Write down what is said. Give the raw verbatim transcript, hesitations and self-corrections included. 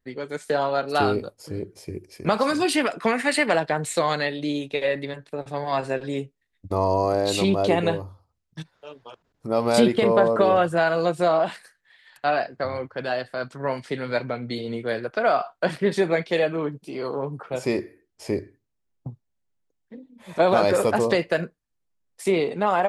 di cosa stiamo Sì, parlando. sì, sì, sì, Ma come sì. faceva, come faceva la canzone lì che è diventata famosa lì? No, eh, non me la Chicken, ricordo. Non me la Chicken ricordo. qualcosa, non lo so. Vabbè, comunque dai, è proprio un film per bambini quello, però è piaciuto anche agli adulti comunque. Sì, sì. Ma No, è guarda, stato... aspetta, sì, no, era